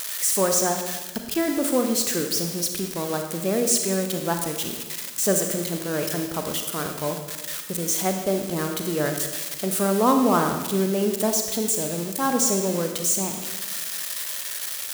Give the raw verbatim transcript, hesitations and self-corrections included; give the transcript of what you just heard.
Sforza appeared before his troops and his people like the very spirit of lethargy, says a contemporary unpublished chronicle, with his head bent down to the earth, and for a long while he remained thus pensive and without a single word to say.